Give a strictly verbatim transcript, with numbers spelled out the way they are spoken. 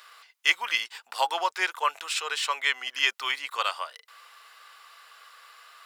এগুলি ভগবতের কণ্ঠস্বরের সঙ্গে মিলিয়ে তৈরি করা হয়।